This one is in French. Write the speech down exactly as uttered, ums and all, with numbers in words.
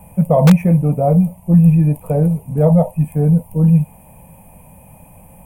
Par Michel Dodane, Olivier Détraize, Bernard Tiphaine, Olivier